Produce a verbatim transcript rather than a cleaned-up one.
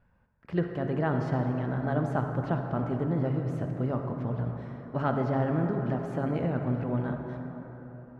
kluckade grannkärringarna när de satt på trappan till det nya huset på Jakobvollen och hade Järmund Olafsen i ögonvrårna.